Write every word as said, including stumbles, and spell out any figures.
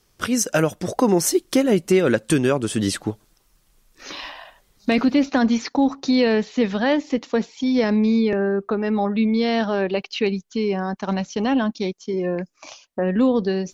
Prise. Alors pour commencer, quelle a été la teneur de ce discours ? Bah écoutez, c'est un discours qui, euh, c'est vrai, cette fois-ci a mis euh, quand même en lumière euh, l'actualité internationale hein, qui a été euh, euh, lourde